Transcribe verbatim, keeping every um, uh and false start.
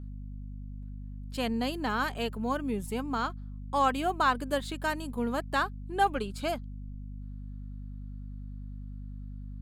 ચેન્નઈના Egmore મ્યુઝિયમમાં audio માર્ગદર્શિકાની ગુણવત્તા નબળી છે.